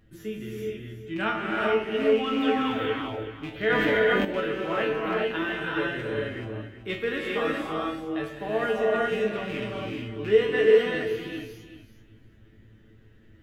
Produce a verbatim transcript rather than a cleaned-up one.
Seated. Do not promote anyone learning. Be careful of what is right in the eyes of everyone. If it is possible, as far as it depends on you, live at peace.